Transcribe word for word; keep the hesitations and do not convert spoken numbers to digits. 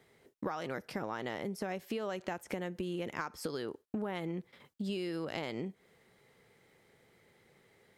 Raleigh, North Carolina. And so I feel like that's going to be an absolute when you and